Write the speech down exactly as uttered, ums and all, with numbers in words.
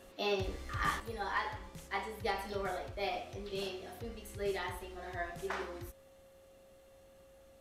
And I, you know, I, I just got to know her like that. And then a few weeks later, I seen one of her videos